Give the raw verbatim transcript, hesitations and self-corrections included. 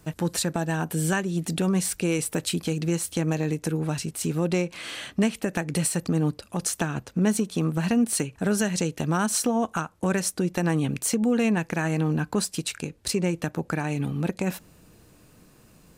potřeba dát zalít do misky, stačí těch dvě stě mililitrů vařící vody. Nechte tak deset minut odstát. Mezitím v hrnci rozehřejte máslo a orestujte na něm cibuli nakrájenou na kostičky. Přidejte pokrájenou mrkev,